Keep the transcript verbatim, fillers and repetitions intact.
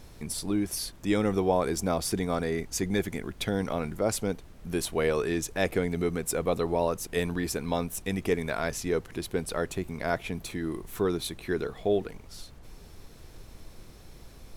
in sleuths. The owner of the wallet is now sitting on a significant return on investment. This whale is echoing the movements of other wallets in recent months, indicating that I C O participants are taking action to further secure their holdings.